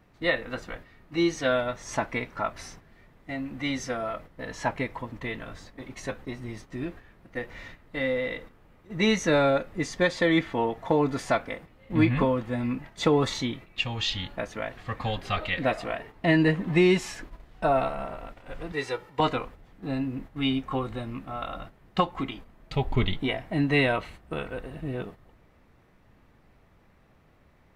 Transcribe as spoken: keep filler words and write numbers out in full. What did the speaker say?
Yeah, that's right. These are sake cups, and these are uh, sake containers, except these two. But, uh, these are especially for cold sake. We mm-hmm. call them choshi. Choshi. That's right. For cold sake. That's right. And these, uh, there's a bottle, and we call them uh, tokuri. Tokuri. Yeah, and they are uh, uh,